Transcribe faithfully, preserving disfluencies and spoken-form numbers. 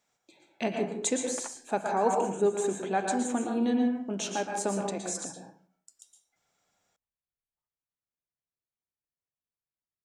Er gibt Tipps, verkauft und wirbt für Platten von ihnen und schreibt Songtexte.